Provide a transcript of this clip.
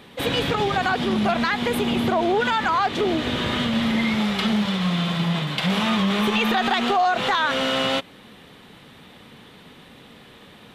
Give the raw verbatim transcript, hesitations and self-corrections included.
Sinistro uno, no giù, tornante sinistro uno, no giù. Sinistra tre corta.